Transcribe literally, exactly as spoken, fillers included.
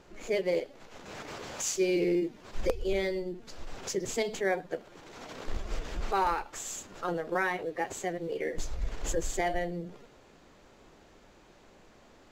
pivot to the end, to the center of the box on the right. We've got seven meters. So seven